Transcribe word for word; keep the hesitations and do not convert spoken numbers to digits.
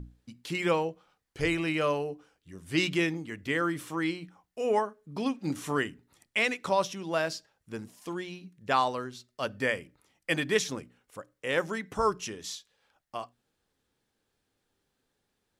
keto, paleo, you're vegan, you're dairy-free, or gluten-free. And it costs you less than three dollars a day. And additionally, for every purchase, uh,